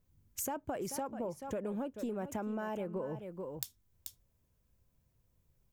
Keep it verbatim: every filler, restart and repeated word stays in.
sappo e soɓɓo to ɗum hokkima tammare go'o.